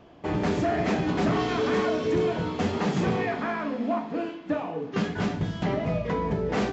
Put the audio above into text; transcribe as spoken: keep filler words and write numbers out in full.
Say, show you how to do it. I'll show you how to walk the dog.